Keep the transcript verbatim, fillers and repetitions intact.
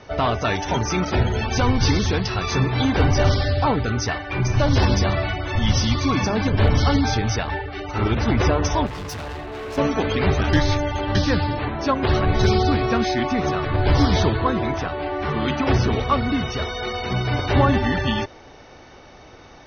搭载创新组将评选产生一等奖、二等奖、三等奖，以及最佳应用安全奖和最佳创意奖。通过评选，实践组将产生最佳实践奖、最受欢迎奖和优秀案例奖。关于比